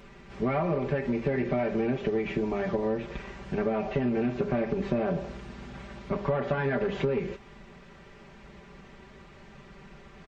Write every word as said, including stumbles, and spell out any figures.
Well, it'll take me thirty-five minutes to reshoe my horse and about ten minutes to pack and saddle. Of course, I never sleep.